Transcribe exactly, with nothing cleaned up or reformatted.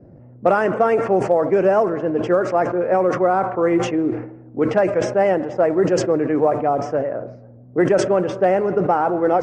But I'm thankful for good elders in the church, like the elders where I preach, who would take a stand to say, we're just going to do what God says. We're just going to stand with the Bible. We're not